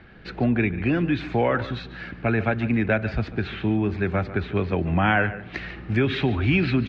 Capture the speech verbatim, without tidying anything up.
congregando esforços para levar a dignidade dessas pessoas, levar as pessoas ao mar, ver o sorriso